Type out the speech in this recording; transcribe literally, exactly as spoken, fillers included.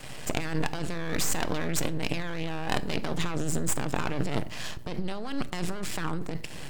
and other settlers in the area. They built houses and stuff out of it. But no one ever found the